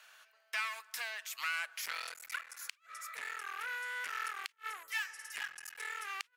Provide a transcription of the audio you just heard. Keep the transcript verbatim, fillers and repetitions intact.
Don't touch my truck.